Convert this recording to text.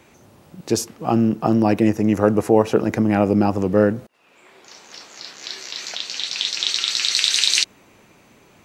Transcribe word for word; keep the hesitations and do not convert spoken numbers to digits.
just un unlike anything you've heard before, certainly coming out of the mouth of a bird.